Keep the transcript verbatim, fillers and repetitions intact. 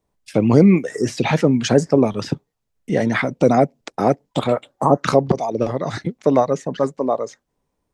فالمهم السلحفاه مش عايزه تطلع راسها. يعني حتى انا قعدت قعدت قعدت اخبط على ظهرها تطلع راسها، مش عايزه تطلع راسها.